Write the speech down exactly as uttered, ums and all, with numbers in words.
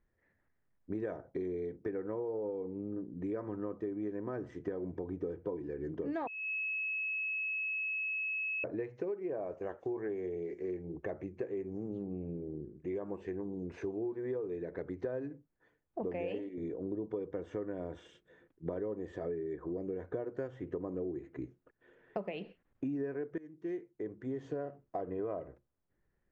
Mira, eh, pero no, n- digamos, no te viene mal si te hago un poquito de spoiler entonces. No, La historia transcurre en capita- en un, digamos, en un suburbio de la capital, ok, donde hay un grupo de personas, varones, sabe, jugando las cartas y tomando whisky. ok. Y de repente empieza a nevar.